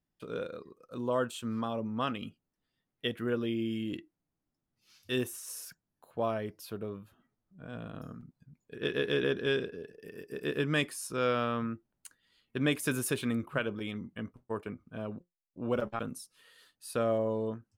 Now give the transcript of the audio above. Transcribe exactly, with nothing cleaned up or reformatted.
uh, a large amount of money, it really is quite sort of um, it, it, it, it, it makes um, it makes the decision incredibly important, uh, whatever happens. So